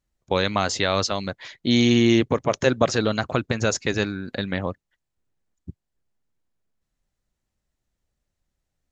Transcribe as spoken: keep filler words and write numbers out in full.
O demasiado, Sommer. Y por parte del Barcelona, ¿cuál pensás que es el, el mejor?